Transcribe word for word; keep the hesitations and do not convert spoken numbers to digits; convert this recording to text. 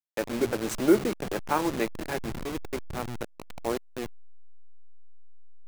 Also es ist möglich, dass Erfahrung und Erkenntnis möglich haben, dass ich heute